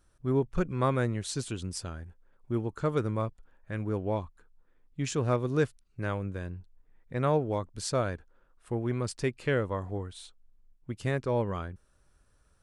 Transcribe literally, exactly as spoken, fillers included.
We will put Mamma and your sisters inside. We will cover them up, and we'll walk. You shall have a lift now and then, and I'll walk beside, for we must take care of our horse. We can't all ride."